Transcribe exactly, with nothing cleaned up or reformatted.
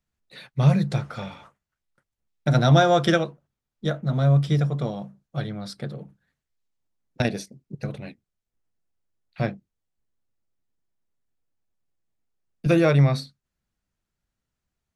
マルタか。なんか名前は聞いたこと、いや、名前は聞いたことはありますけど、ないですね。行ったことない。はい。イタリアあります。